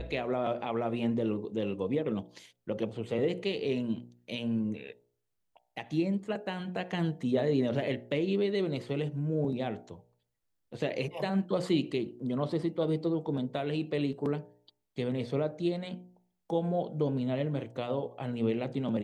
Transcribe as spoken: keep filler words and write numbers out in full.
que habla, habla bien del, del gobierno. Lo que sucede es que en, en, aquí entra tanta cantidad de dinero. O sea, el P I B de Venezuela es muy alto. O sea, es tanto así que yo no sé si tú has visto documentales y películas que Venezuela tiene cómo dominar el mercado a nivel latinoamericano.